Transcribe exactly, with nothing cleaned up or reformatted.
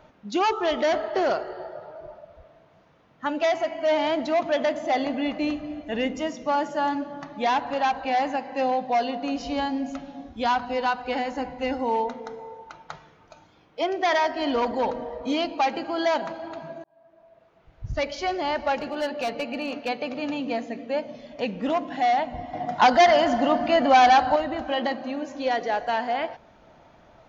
जो प्रोडक्ट हम कह सकते हैं, जो प्रोडक्ट सेलिब्रिटी, रिचेस्ट पर्सन, या फिर आप कह सकते हो पॉलिटिशियंस, या फिर आप कह सकते हो इन तरह के लोगों, ये एक पर्टिकुलर सेक्शन है, पर्टिकुलर कैटेगरी, कैटेगरी नहीं कह सकते, एक ग्रुप है। अगर इस ग्रुप के द्वारा कोई भी प्रोडक्ट यूज किया जाता है